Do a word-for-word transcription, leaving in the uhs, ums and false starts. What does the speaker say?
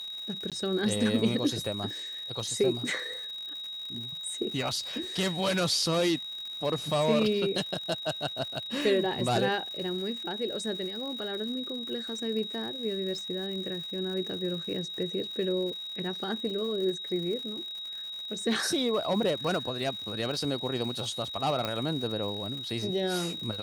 Las personas eh, también. Un ecosistema. Ecosistema. Sí. Sí. Dios, qué buenos soy, por favor. Sí. Pero era, vale. era, era muy fácil. O sea, tenía como palabras muy complejas a evitar: biodiversidad, interacción, hábitat, biología, especies, pero era fácil luego de describir, ¿no? O sea... Sí, hombre, bueno, podría, podría haberse me ocurrido muchas otras palabras realmente, pero bueno, sí, sí. Ya. Me,